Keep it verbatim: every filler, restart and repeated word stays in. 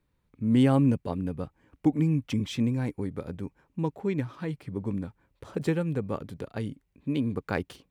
ꯃꯤꯌꯥꯝꯅ ꯄꯥꯝꯅꯕ ꯄꯨꯛꯅꯤꯡ ꯆꯤꯡꯁꯤꯟꯅꯤꯡꯉꯥꯏ ꯑꯣꯏꯕ ꯑꯗꯨ ꯃꯈꯣꯏꯅ ꯍꯥꯏꯈꯤꯕꯒꯨꯝꯅ ꯐꯖꯔꯝꯗꯕ ꯑꯗꯨꯗ ꯑꯩ ꯅꯤꯡꯕ ꯀꯥꯏꯈꯤ꯫